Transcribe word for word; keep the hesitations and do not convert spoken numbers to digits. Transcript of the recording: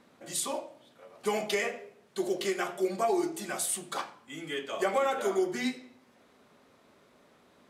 biso donc tokoke na combat oti na suka yangona tolobi